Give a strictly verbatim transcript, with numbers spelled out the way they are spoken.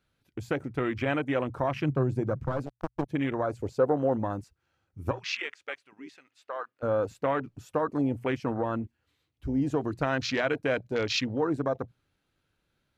Secretary Janet Yellen cautioned Thursday that prices will continue to rise for several more months, though she expects the recent start, uh, start, startling inflation run to ease over time. She added that uh, she worries about the